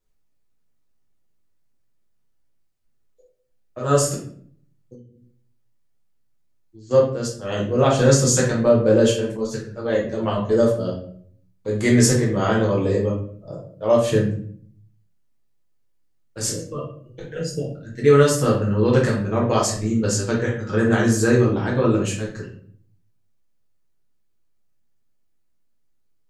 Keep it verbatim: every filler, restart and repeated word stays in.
انا اصلا بالظبط يا اسطى، يعني بقول عشان يا اسطى السكن بقى ببلاش فاهم، فهو السكن تبع الجامعه وكده، ف- فالجن ساكن معانا ولا ايه بقى؟ ما تعرفش انت. بس يا اسطى فاكر يا اسطى تقريبا يا اسطى من الموضوع ده كان من اربع سنين بس، فاكر احنا اتغلبنا عليه ازاي ولا حاجه ولا مش فاكر؟